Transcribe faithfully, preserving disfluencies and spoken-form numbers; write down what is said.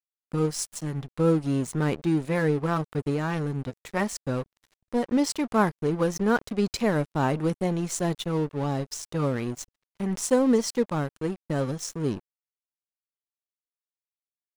Boasts and bogies might do very well for the island of Tresco, but Mister Barkley was not to be terrified with any such old wives' stories, and so Mister Barkley fell asleep.